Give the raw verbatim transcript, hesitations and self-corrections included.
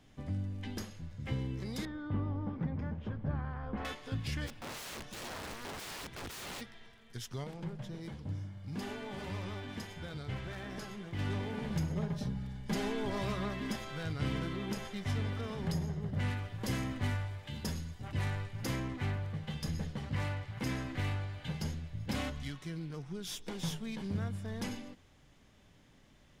And you can get your guy with the trick. It's gonna take more than a band of gold, much more than a little piece of gold. You can whisper sweet nothing